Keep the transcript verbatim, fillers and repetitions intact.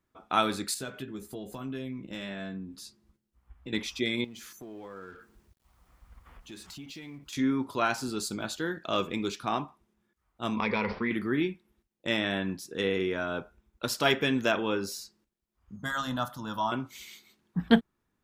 I was accepted with full funding, and in exchange for just teaching two classes a semester of English Comp, um, I got a free degree and a uh, a stipend that was barely enough to live on.